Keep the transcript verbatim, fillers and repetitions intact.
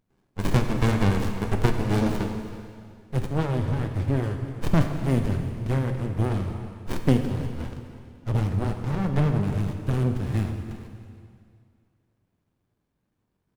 It's really hard to hear Major Derek O'Brien speak about what our government has done to him.